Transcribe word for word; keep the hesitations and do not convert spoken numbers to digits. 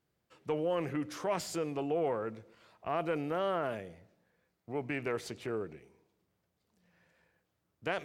The one who trusts in the Lord, Adonai, will be their security. That